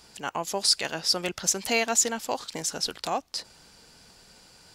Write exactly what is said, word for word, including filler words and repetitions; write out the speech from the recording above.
av forskare som vill presentera sina forskningsresultat.